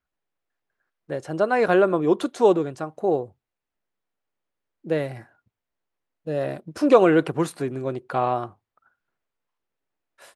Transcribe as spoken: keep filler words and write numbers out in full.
네. 잔잔하게 가려면 요트 투어도 괜찮고 네. 네. 풍경을 이렇게 볼 수도 있는 거니까.